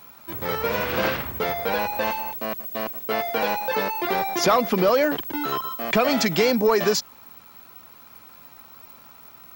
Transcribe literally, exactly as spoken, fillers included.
Sound familiar? Coming to Game Boy this